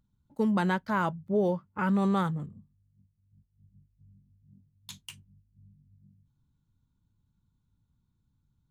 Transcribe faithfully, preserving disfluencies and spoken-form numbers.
ọkụ mgbanaka abụọ anụnụ anụnụ.